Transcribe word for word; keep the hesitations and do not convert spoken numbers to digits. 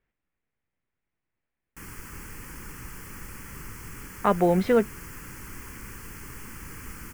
아, 뭐 음식을